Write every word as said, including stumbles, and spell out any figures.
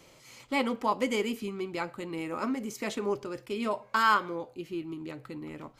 Lei non può vedere i film in bianco e nero. A me dispiace molto perché io amo i film in bianco e nero,